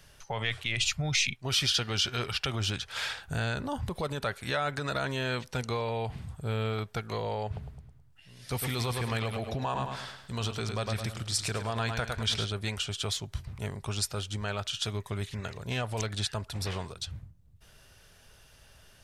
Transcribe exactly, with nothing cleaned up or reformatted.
Człowiek jeść musi. Musi z czegoś, z czegoś żyć. No, dokładnie tak. Ja generalnie tego, tego tą filozofię mailową kumam i może to jest bardziej w tych ludzi skierowana i tak myślę, że większość osób, nie wiem, korzysta z Gmaila czy czegokolwiek innego. Nie, ja wolę gdzieś tam tym zarządzać.